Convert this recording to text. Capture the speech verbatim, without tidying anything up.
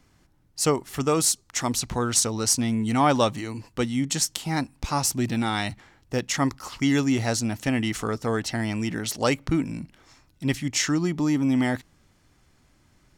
So for those Trump supporters still listening, you know I love you, but you just can't possibly deny that Trump clearly has an affinity for authoritarian leaders like Putin. And if you truly believe in the American